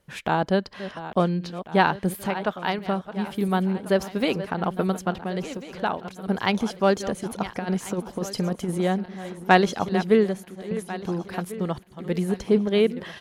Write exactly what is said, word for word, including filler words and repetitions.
startet. Und ja, das zeigt doch einfach, wie viel man selbst bewegen kann, auch wenn man es manchmal nicht so glaubt. Und eigentlich wollte ich das jetzt auch gar nicht so groß thematisieren, weil ich auch nicht will, dass du denkst, du kannst nur noch über diese Themen reden.